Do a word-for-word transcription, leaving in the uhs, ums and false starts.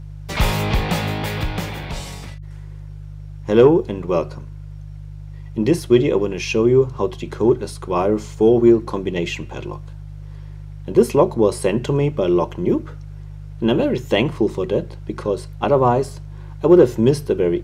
Hello and welcome. In this video I want to show you how to decode a Squire four-wheel combination padlock. And this lock was sent to me by LockNoob, and I'm very thankful for that, because otherwise I would have missed a very